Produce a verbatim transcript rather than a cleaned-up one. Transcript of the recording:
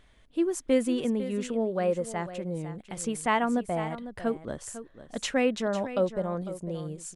He was busy in the usual way this afternoon as he sat on the bed, coatless, a trade journal open on his knees.